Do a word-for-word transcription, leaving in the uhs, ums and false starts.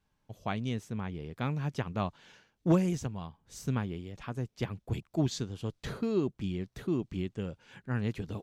怀念司马爷爷。刚刚他讲到为什么司马爷爷他在讲鬼故事的时候特别特别的让人家觉得